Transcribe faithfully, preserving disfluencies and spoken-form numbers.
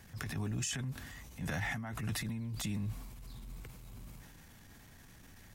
but evolution in the hemagglutinin gene.